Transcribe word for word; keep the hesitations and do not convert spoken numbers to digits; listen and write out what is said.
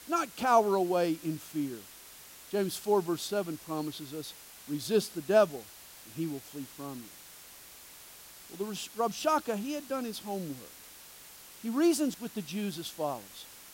not cower away in fear. James four verse seven promises us, resist the devil and he will flee from you. Well, the Rav Shaka, he had done his homework. He reasons with the Jews as follows.